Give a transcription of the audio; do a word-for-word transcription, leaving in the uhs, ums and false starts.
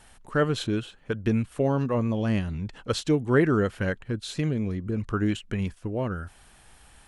Crevices had been formed on the land. A still greater effect had seemingly been produced beneath the water.